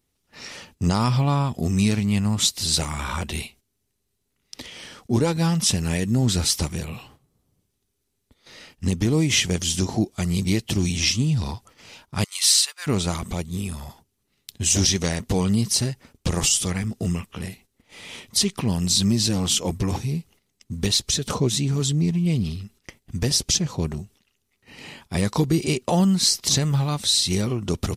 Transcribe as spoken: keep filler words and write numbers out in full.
Náhlá umírněnost záhady. Uragán se najednou zastavil. Nebylo již ve vzduchu ani větru jižního, ani severozápadního. Zuřivé polnice prostorem umlkly. Cyklon zmizel z oblohy bez předchozího zmírnění, bez přechodu. A jakoby i on střemhlav sjel do propasti.